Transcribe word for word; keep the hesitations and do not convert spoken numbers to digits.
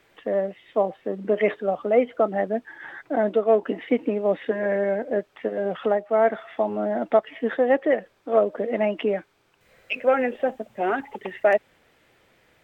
Uh, zoals de berichten wel gelezen kan hebben. Uh, de rook in Sydney was uh, het uh, gelijkwaardige van uh, een pakje sigaretten roken in één keer. Ik woon in Suffolk Park, dat is vijf